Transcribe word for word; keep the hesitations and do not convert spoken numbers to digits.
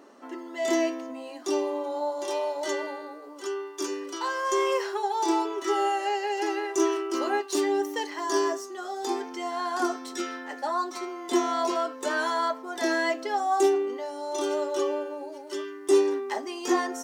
and make me whole. I hunger for a truth that has no doubt. I long to know about what I don't know, and the answer